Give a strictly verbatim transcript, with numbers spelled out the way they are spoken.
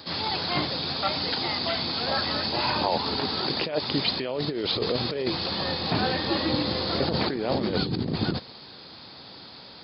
Wow, the cat keeps the alligators at bay. Look how pretty that one is.